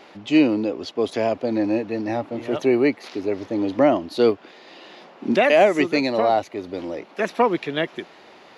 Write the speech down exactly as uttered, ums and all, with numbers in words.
June that was supposed to happen, and it didn't happen yep. for three weeks because everything was brown. So that's, everything so that's in Alaska has been late. That's probably connected.